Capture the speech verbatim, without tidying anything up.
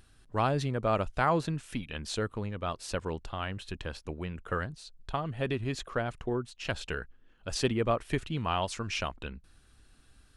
Rising about a thousand feet and circling about several times to test the wind currents, Tom headed his craft towards Chester, a city about fifty miles from Shopton.